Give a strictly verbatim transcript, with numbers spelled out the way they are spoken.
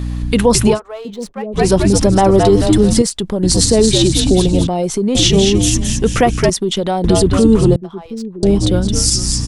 It was the outrageous practice of Mister Meredith to insist upon his associates calling him by his initials, a practice which had earned his approval in the highest quarters.